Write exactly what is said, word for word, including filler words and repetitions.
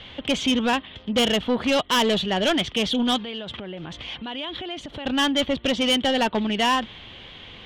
que sirva de refugio a los ladrones, que es uno de los problemas. María Ángeles Fernández es presidenta de la Comunidad